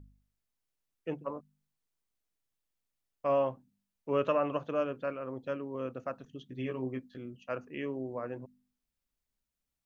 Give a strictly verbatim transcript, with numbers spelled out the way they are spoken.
انت بقى. اه. وطبعا رحت بقى بتاع الالوميتال ودفعت فلوس كتير وجبت مش عارف ايه وبعدين